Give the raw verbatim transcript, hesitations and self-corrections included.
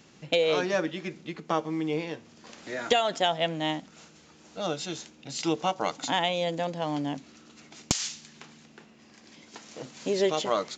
Hey. Oh yeah, but you could you could pop them in your hand. Yeah. Don't tell him that. No, it's just it's little pop rocks. I uh, don't tell him that. These are pop rocks.